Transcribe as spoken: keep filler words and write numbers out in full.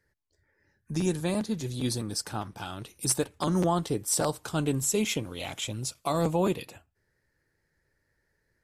The advantage of using this compound is that unwanted self-condensation reactions are avoided.